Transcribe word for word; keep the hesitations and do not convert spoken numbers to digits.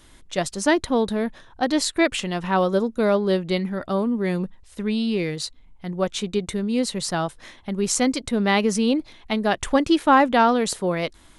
just as I told her, a description of how a little girl lived in her own room three years and what she did to amuse herself, and we sent it to a magazine and got twenty-five dollars for it.